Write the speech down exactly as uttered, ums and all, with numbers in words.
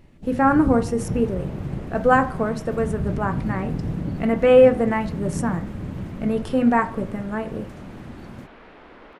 He found the horses speedily, a black horse that was of the Black Knight, and a bay of the Knight of the Sun, and he came back with them lightly.